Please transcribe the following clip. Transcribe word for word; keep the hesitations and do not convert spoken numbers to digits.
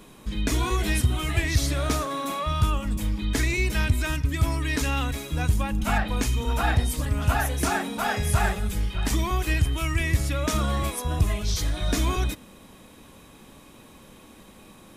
Good inspiration, clean hands and pure in heart. That's what keeps hey, us going. Hey, hey, hey, hey, hey. Good inspiration. Good inspiration.